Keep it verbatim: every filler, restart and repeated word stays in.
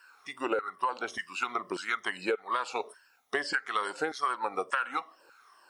y la eventual destitución del presidente Guillermo Lasso, pese a que la defensa del mandatario